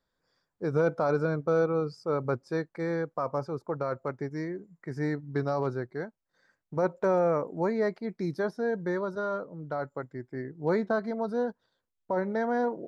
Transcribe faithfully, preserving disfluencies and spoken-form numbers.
इधर तारे जमीन पर उस बच्चे के पापा से उसको डांट पड़ती थी किसी बिना वजह के। बट वही है कि टीचर से बेवजह डांट पड़ती थी। वही था कि मुझे पढ़ने में